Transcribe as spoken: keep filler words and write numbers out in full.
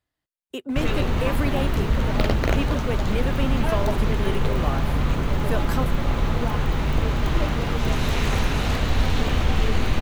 It meant that everyday people, people who had never been involved in political life, felt comfortable.